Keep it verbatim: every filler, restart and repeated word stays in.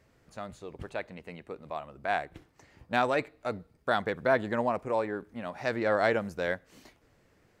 so it'll protect anything you put in the bottom of the bag. Now, like a brown paper bag, you're going to want to put all your, you know, heavier items there.